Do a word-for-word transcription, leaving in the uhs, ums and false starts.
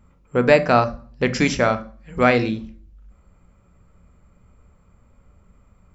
Rebecca Latricia and Rylee.